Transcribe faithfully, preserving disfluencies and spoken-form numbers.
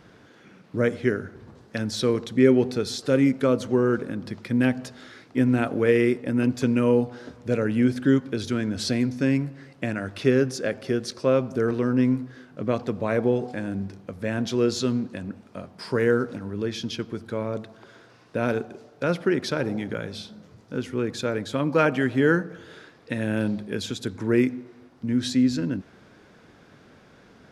right here. And so to be able to study God's Word and to connect in that way, and then to know that our youth group is doing the same thing, and our kids at Kids Club, they're learning about the Bible and evangelism and uh, prayer and a relationship with God. That that's pretty exciting, you guys. That's really exciting. So I'm glad you're here, and it's just a great new season. And